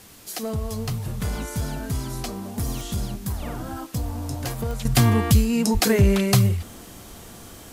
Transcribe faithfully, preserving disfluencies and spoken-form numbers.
Slow, tak fazer tudo que vou crer.